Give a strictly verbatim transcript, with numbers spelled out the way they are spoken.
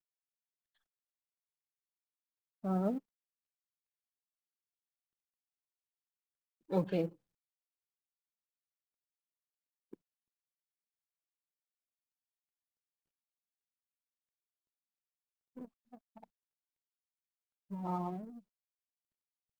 हाँ। ओके। हाँ।